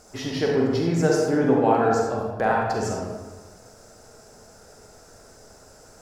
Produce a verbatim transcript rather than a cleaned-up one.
relationship with Jesus through the waters of baptism.